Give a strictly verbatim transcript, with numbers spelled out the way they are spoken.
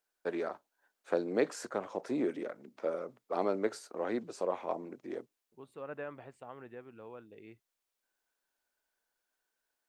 سريعة، فالmix كان خطير يعني، أنت عمل mix رهيب بصراحة عمرو دياب. بُص، هو أنا دايمًا باحس عمرو دياب اللي هو اللي إيه